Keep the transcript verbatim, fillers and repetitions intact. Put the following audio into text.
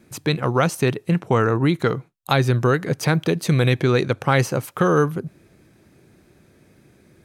has been arrested in Puerto Rico. Eisenberg attempted to manipulate the price of Curve